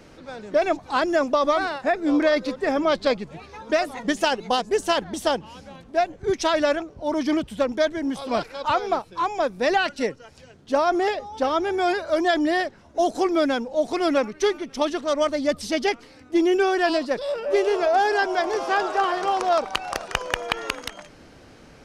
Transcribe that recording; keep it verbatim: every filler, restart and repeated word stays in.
Benim annem babam ha, hem Ümre'ye gitti hem hacca gitti. Ben bir saniye bak bir saniye bir saniye. Ben üç ayların orucunu tutarım. Ben bir Müslüman. Ama ama velakin cami cami mi önemli, okul mu önemli? Okul önemli. Çünkü çocuklar orada yetişecek, dinini öğrenecek. Dinini öğrenmenin sen cahil olur.